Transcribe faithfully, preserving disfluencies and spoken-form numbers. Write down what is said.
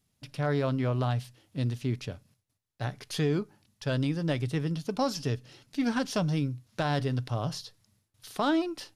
to carry on your life in the future. Back to turning the negative into the positive. If you've had something bad in the past, find